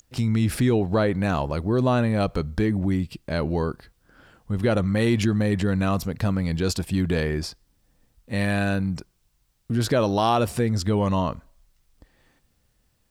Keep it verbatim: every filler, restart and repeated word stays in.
making me feel right now. Like, we're lining up a big week at work. We've got a major, major announcement coming in just a few days. And we've just got a lot of things going on.